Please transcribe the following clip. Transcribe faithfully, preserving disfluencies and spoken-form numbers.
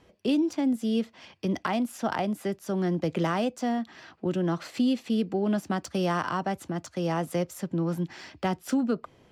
intensiv in eins zu eins Sitzungen begleite, wo du noch viel, viel Bonusmaterial, Arbeitsmaterial, Selbsthypnosen dazu bekommst.